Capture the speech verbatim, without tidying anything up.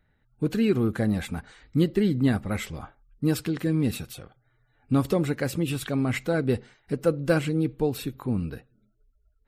Утрирую, конечно, не три дня прошло, несколько месяцев. Но в том же космическом масштабе это даже не полсекунды.